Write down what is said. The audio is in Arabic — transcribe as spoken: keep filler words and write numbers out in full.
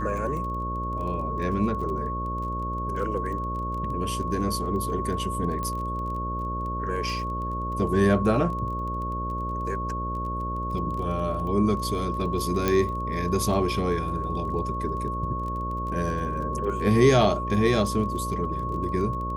ما يعني اه جاي منك ولا ايه؟ يلا بينا. نمشي الدنيا سؤال وسؤال كده نشوف مين هيكسب. ماشي طب ايه ابدا انا؟ ابدأ. طب آه، هقول لك سؤال. طب بس ده ايه يعني ده صعب شويه لخبطك كده كده. آه، قول ايه لي. هي ايه هي عاصمة استراليا؟ قول لي كده.